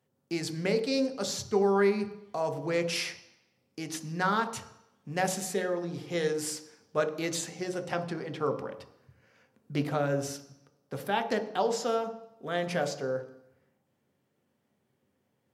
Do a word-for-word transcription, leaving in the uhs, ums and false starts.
is making a story of which it's not necessarily his, but it's his attempt to interpret. Because the fact that Elsa Lanchester